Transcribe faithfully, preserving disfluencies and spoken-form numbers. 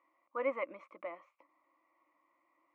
What is it, Mister Best?